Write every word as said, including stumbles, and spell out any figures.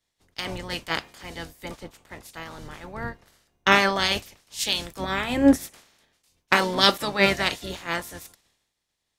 emulate that kind of vintage print style in my work. I like Shane Glines. I love the way that he has this